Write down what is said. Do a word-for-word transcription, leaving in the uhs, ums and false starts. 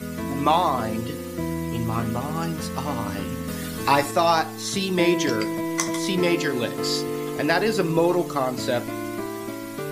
mind, in my mind's eye, I thought C major, C major licks. And that is a modal concept